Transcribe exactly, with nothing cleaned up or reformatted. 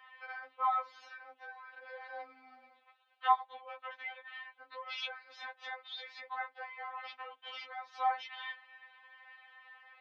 Calcula a partir dos setecentos e cinquenta euros brutos mensais.